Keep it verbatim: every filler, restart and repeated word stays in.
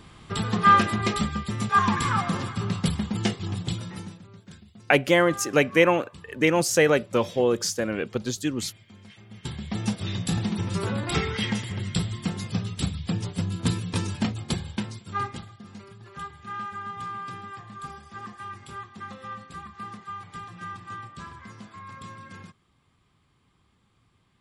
I guarantee, like they don't, they don't say like the whole extent of it, but this dude was.